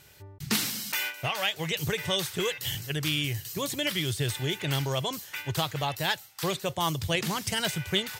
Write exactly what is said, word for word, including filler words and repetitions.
All right, we're getting pretty close to it. Going to be doing some interviews this week, a number of them. We'll talk about that. First up on the plate, Montana Supreme